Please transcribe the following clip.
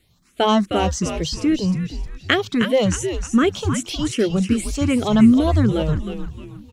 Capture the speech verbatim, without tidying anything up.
Five boxes per student. After this, my kid's teacher would be sitting on a mother load.